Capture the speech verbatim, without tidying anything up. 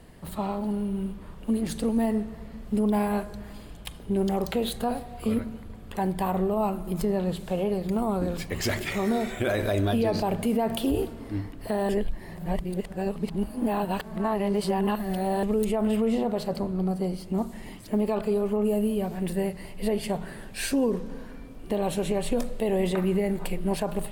Fa un, un instrument d'una d'una orquestra i plantar-lo al mig de les pereres, no? Dels, exacte. No? La, la imatge. I a partir d'aquí eh, bruja amb les bruixes ha passat el mateix, no? Una mica el que jo us volia dir abans de... és això, surt de l'associació, però és evident que no s'ha